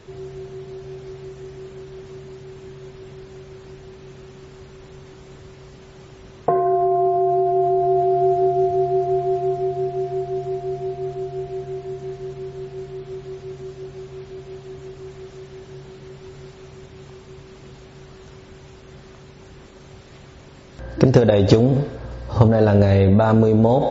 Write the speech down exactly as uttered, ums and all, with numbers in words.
Kính thưa đại chúng, hôm nay là ngày ba mươi mốt